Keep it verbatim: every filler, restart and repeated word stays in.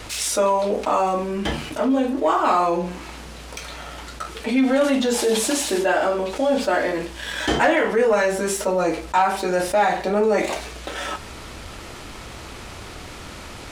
So um, I'm like, wow. He really just insisted that I'm a porn star, and I didn't realize this till like after the fact, and I'm like,